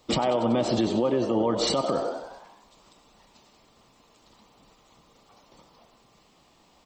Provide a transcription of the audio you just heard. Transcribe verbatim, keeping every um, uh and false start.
The title of the message is, What is the Lord's Supper?